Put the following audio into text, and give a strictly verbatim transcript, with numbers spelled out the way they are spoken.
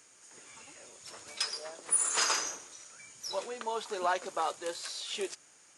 What we mostly like about this shoot